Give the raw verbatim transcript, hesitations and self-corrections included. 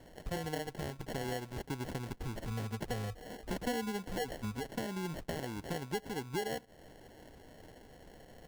Kind of advertise the show, rather just give you some of the piece and make it fair. Just trying to entice you, just trying to inspire you, trying to get you to get up